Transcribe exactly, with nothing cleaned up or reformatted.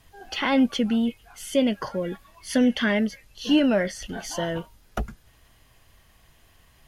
tend to be cynical, sometimes humorously so.